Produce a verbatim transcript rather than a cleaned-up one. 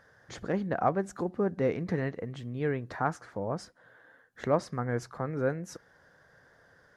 Die entsprechende Arbeitsgruppe der Internet Engineering Task Force schloss mangels Konsens